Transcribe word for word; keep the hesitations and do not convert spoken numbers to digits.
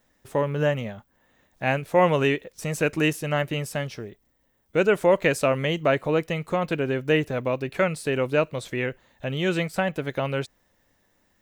for millennia, and formally since at least the nineteenth century. Weather forecasts are made by collecting quantitative data about the current state of the atmosphere and using scientific understanding.